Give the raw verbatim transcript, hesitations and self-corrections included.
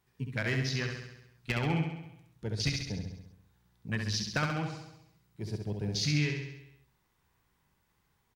y carencias que aún persisten. Necesitamos que se potencie